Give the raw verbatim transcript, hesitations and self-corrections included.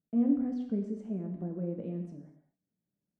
Anne pressed Grace's hand by way of answer.